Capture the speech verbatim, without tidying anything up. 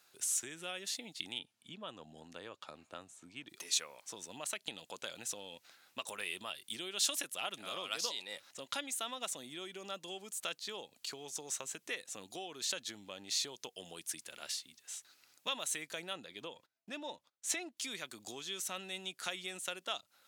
末澤義道に今の問題は簡単すぎるよでしょう。そうそう、まあさっきの答えはね、そのまあこれまあいろいろ諸説あるんだろうけど、ね、その神様がそのいろいろな動物たちを競争させてそのゴールした順番にしようと思いついたらしいです。まあまあ正解なんだけど、でもせんきゅうひゃくごじゅうさんねんに開園された